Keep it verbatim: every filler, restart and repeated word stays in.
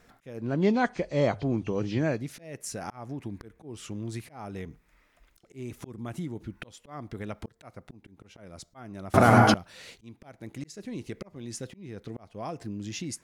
La Mienak è appunto originaria di Fez, ha avuto un percorso musicale e formativo piuttosto ampio che l'ha portata appunto a incrociare la Spagna, la Francia, in parte anche gli Stati Uniti, e proprio negli Stati Uniti ha trovato altri musicisti